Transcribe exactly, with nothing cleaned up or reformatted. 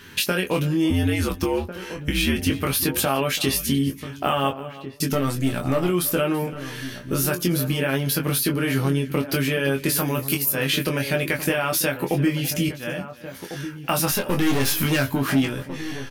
tady odměněný za to, že ti prostě přálo štěstí a ti to nazbírat. Na druhou stranu, za tím sbíráním se prostě budeš honit, protože ty samolepky chceš, je to mechanika, která se jako objeví v té hře a zase odejde v nějakou chvíli.